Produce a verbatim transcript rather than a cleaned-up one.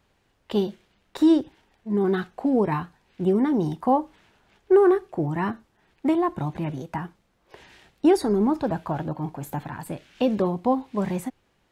che chi non ha cura di un amico non ha cura della propria vita. Io sono molto d'accordo con questa frase e dopo vorrei sapere